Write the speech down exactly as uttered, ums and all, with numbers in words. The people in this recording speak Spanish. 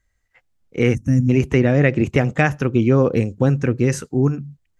Está en mi lista ir a ver a Cristian Castro, que yo encuentro que es un